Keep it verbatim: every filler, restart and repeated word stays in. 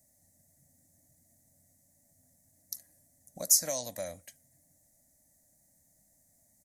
What's it all about?